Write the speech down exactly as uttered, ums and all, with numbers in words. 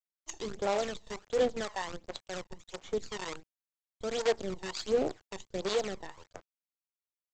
inclouen estructures mecàniques per a construcció civil, torres de transmissió, fusteria metàl·lica.